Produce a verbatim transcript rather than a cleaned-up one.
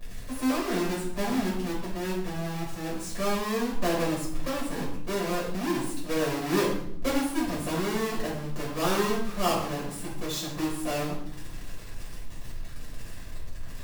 This memory is only capable of being influenced strongly by what is present or at least very near. It is the design of divine providence sufficiently so.